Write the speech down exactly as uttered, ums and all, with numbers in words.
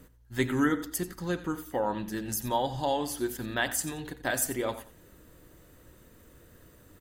The group typically performed in small halls with a maximum capacity of